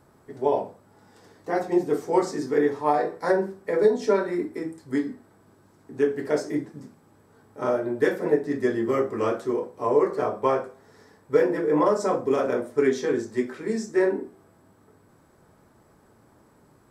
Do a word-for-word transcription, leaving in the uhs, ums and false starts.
with wow. That means the force is very high, and eventually it will, because it uh, definitely deliver blood to aorta, but when the amounts of blood and pressure is decreased, then